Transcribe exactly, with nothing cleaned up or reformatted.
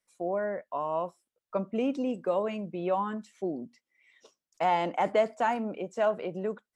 four of completely going beyond food. And at that time itself, it looked